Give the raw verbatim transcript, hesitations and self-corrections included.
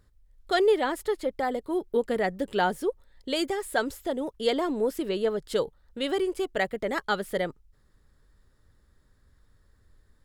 కొన్ని రాష్ట్ర చట్టాలకు ఒక రద్దు క్లాజు లేదా సంస్థను ఎలా మూసివేయవచ్చో వివరించే ప్రకటన అవసరం.